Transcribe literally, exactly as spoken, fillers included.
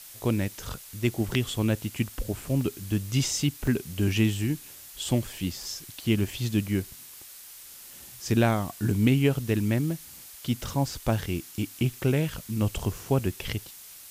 connaître, découvrir son attitude profonde de disciple de Jésus, son Fils, qui est le Fils de Dieu. C'est là le meilleur d'elle-même qui transparaît et éclaire notre foi de chrétien.